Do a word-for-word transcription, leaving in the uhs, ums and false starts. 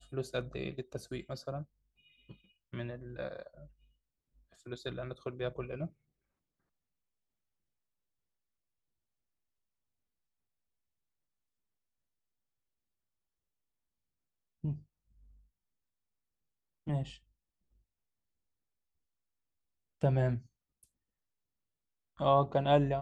فلوس قد ايه للتسويق مثلا من ال- الفلوس اللي هندخل بيها كلنا. مم. ماشي. تمام. اه كان قال لي.